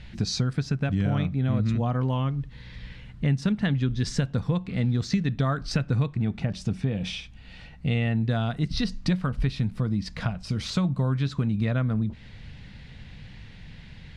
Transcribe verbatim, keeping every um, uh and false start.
the surface at that yeah. point. You know, mm-hmm. it's waterlogged. And sometimes you'll just set the hook, and you'll see the dart set the hook, and you'll catch the fish. And uh, it's just different fishing for these cuts. They're so gorgeous when you get them, and we...